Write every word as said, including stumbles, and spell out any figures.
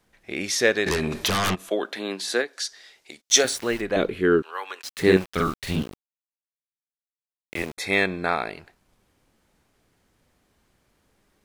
He said it in John fourteen six. He just laid it out here in Romans ten thirteen. In ten nine.